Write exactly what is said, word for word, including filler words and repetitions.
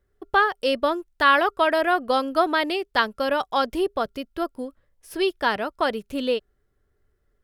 ହରପ୍ପା ଏବଂ ତାଳକଡ଼ର ଗଙ୍ଗମାନେ ତାଙ୍କର ଅଧିପତିତ୍ୱକୁ ସ୍ୱୀକାର କରିଥିଲେ ।